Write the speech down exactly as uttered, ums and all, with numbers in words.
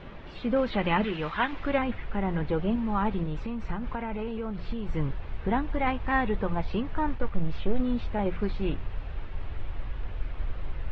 指導者であるヨハン・クライフからの助言もあり、にせんさんからゼロよんシーズン、フランク・ライカールトが新監督に就任した エフシー